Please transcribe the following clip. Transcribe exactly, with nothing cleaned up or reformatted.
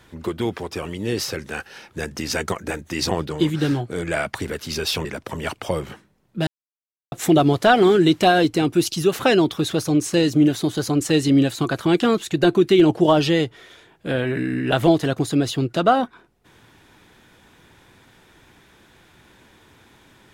Godot, pour terminer, celle d'un, d'un des, d'un des ans dont Évidemment. Euh, la privatisation est la première preuve. Fondamental, hein. L'État était un peu schizophrène entre soixante-seize, mille neuf cent soixante-seize et mille neuf cent quatre-vingt-quinze, parce que d'un côté, il encourageait euh, la vente et la consommation de tabac.